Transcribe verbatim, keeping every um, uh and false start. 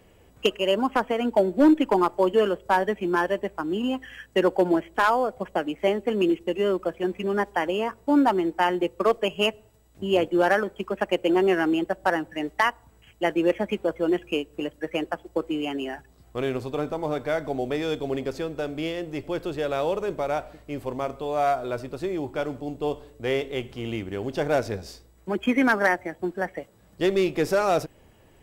que queremos hacer en conjunto y con apoyo de los padres y madres de familia, pero como Estado costarricense, el Ministerio de Educación tiene una tarea fundamental de proteger y ayudar a los chicos a que tengan herramientas para enfrentar las diversas situaciones que, que les presenta su cotidianidad. Bueno, y nosotros estamos acá como medio de comunicación también dispuestos y a la orden para informar toda la situación y buscar un punto de equilibrio. Muchas gracias. Muchísimas gracias, un placer. Jamie Quesada.